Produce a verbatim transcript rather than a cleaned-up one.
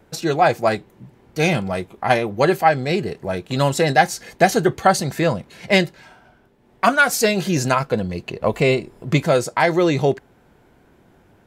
of your life, like, damn, like, I, what if I made it? Like, you know what I'm saying? That's, that's a depressing feeling. And I'm not saying he's not going to make it, okay? Because I really hope